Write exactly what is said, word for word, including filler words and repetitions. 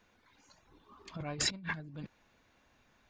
Ricin has been